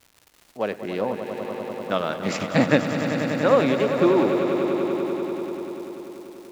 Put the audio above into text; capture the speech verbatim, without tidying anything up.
What if you don't? No, no. No, you need to.